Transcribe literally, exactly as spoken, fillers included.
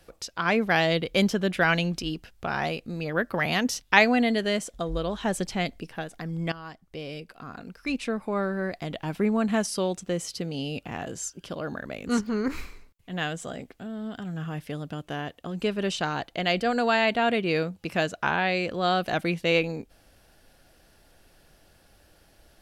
I read Into the Drowning Deep by Mira Grant. I went into this a little hesitant because I'm not big on creature horror, and everyone has sold this to me as killer mermaids. Mm-hmm. And I was like, uh, I don't know how I feel about that. I'll give it a shot. And I don't know why I doubted you, because I love everything